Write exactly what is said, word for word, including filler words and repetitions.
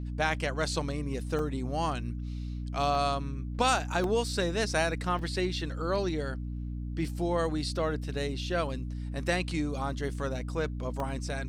back at WrestleMania thirty-one. Um, but I will say this. I had a conversation earlier before we started today's show, and, and thank you, Andre, for that clip of Ryan Satin